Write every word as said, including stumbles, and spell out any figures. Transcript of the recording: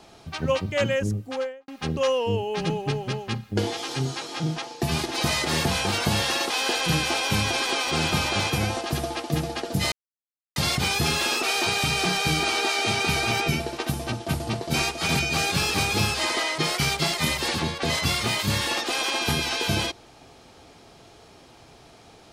lo que les cuento.